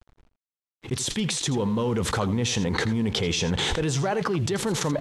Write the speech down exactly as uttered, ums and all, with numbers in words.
It speaks to a mode of cognition and communication that is radically different from